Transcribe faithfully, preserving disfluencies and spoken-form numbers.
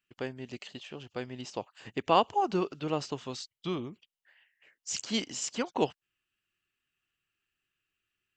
J'ai pas aimé l'écriture, j'ai pas aimé l'histoire. Et par rapport à de, de Last of Us deux, ce qui est, ce qui est encore